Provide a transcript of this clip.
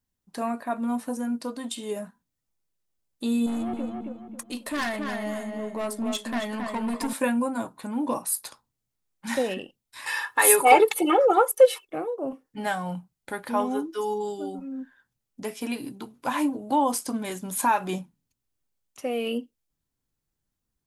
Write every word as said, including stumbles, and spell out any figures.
Então eu acabo não fazendo todo dia. E, e carne, né? Eu gosto muito de carne. Eu não como muito frango, não, porque eu não gosto. Sei. Aí eu Sério como... que você não gosta de frango? Não, por causa Nossa. do... Daquele... Do, ai, o gosto mesmo, sabe? Sei.